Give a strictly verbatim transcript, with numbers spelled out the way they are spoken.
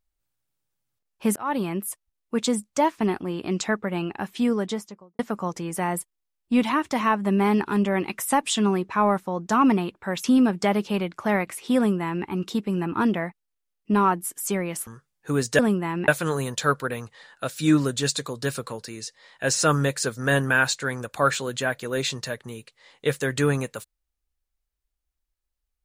His audience, which is definitely interpreting a few logistical difficulties as, you'd have to have the men under an exceptionally powerful dominate per team of dedicated clerics healing them and keeping them under, nods seriously. Who is de them. definitely interpreting a few logistical difficulties as some mix of men mastering the partial ejaculation technique if they're doing it the